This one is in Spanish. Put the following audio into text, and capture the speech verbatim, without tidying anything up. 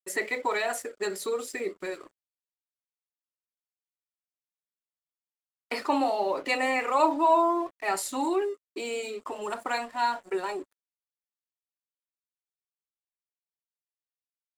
Sé que Corea del Sur sí, pero... Es como, tiene rojo, azul y como una franja blanca.